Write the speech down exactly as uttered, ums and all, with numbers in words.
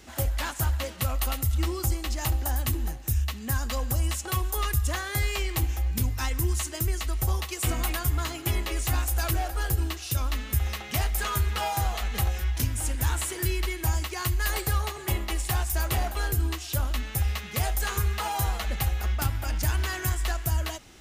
Because of it, you're confusing your plan. Now go waste no more time. New Jerusalem is the focus on our mind in this Rasta revolution. Get on board. King Selassie leading I and I own in this Rasta revolution. Get on board. Baba Jana Rastafari.